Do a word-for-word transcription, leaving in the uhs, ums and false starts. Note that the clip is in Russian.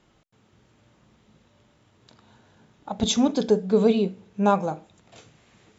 а почему ты так говори нагло